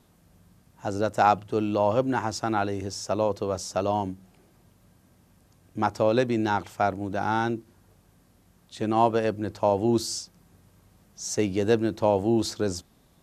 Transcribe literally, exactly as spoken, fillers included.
حضرت عبدالله ابن حسن علیه السلام مطالبی نقل فرموده اند. جناب ابن طاووس، سید ابن طاووس